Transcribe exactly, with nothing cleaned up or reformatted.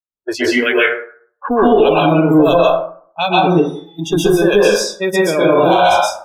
Because you're like, like, cool, I'm going to move up. I'm interested in this. It's going to last.